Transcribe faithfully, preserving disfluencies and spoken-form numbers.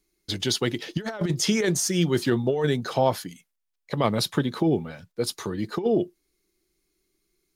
Are just waking. You're having T N C with your morning coffee. Come on, that's pretty cool, man. That's pretty cool.